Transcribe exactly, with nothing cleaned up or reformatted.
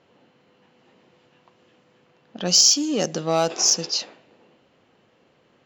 россия двадцать